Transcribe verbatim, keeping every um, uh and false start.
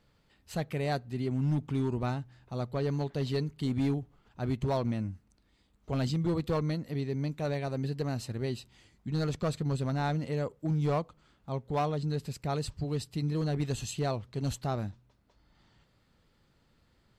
S'ha creat, diríem, un nucli urbà a la qual hi ha molta gent que hi viu habitualment. Quan la gent viu habitualment, evidentment cada vegada més et demana serveis, i una de les coses que ens demanaven era un lloc al qual la gent d'aquestes cales pogués tindre una vida social, que no estava.